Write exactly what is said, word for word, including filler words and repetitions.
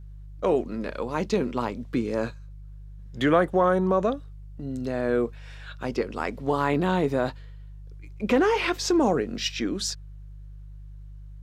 Oh, no, I don't like beer. Do you like wine, Mother? No, I don't like wine either. Can I have some orange juice?